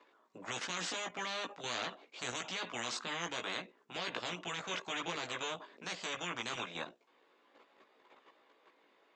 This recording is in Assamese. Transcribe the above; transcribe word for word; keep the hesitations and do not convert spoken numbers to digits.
গ্ৰোফাৰ্ছৰ পৰা পোৱা শেহতীয়া পুৰস্কাৰৰ বাবে মই ধন পৰিশোধ কৰিব লাগিব নে সেইবোৰ বিনামূলীয়া?